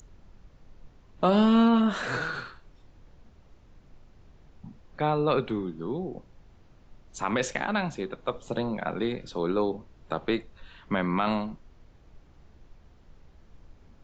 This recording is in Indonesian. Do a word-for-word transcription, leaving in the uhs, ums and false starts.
Ah, kalau dulu sampai sekarang sih tetap sering kali solo. Tapi memang